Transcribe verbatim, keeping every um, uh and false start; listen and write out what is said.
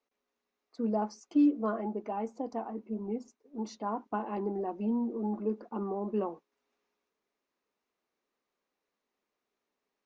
Zulawski war ein begeisterter Alpinist und starb bei einem Lawinenunglück am Mont Blanc.